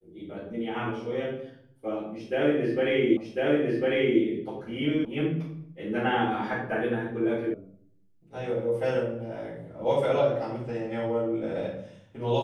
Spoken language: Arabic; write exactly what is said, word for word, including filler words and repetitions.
يبقى الدنيا اعلى شويه. فمش ده بالنسبه لي مش ده بالنسبه لي التقييم ان انا احدد عليه انا هاكل الاكل ده. ايوه ايوه فعلا، آه، اوافق رايك عامه. يعني هو ال- الموضوع